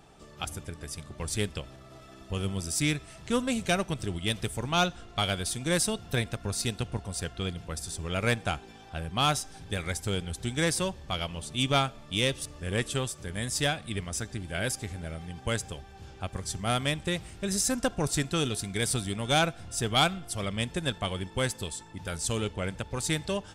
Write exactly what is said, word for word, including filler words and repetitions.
hasta el treinta y cinco por ciento. Podemos decir que un mexicano contribuyente formal paga de su ingreso treinta por ciento por concepto del impuesto sobre la renta. Además del resto de nuestro ingreso, pagamos I V A, I E P S, derechos, tenencia y demás actividades que generan un impuesto. Aproximadamente el sesenta por ciento de los ingresos de un hogar se van solamente en el pago de impuestos y tan solo el cuarenta por ciento